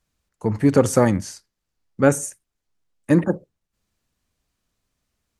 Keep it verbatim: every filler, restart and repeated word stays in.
كمبيوتر ساينس. بس انت